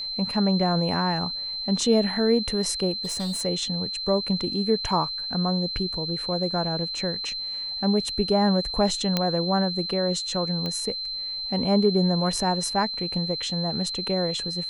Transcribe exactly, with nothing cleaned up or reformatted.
and coming down the aisle, and she had hurried to escape the sensation which broke into eager talk among the people before they got out of church, and which began with question whether one of the Gerrish children was sick, and ended in the more satisfactory conviction that Mister Gerrish was